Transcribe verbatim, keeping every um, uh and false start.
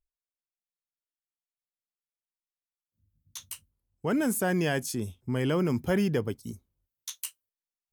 Wannan saniya ce mai launin fari da baƙi.